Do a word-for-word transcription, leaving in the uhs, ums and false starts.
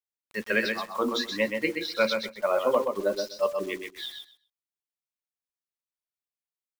de tres balcons simètrics respecte a les obertures del primer pis.